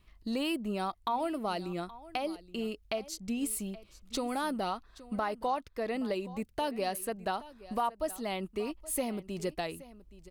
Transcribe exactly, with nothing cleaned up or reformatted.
ਲੇਹ ਦੀਆਂ ਆਉਣ ਵਾਲੀਆਂ L A H D C ਚੋਣਾਂ ਦਾ ਬਾਈਕਾਟ ਕਰਨ ਲਈ ਦਿੱਤਾ ਗਿਆ ਸੱਦਾ ਵਾਪਸ ਲੈਣ ਤੇ ਸਹਿਮਤੀ ਜਤਾਈ।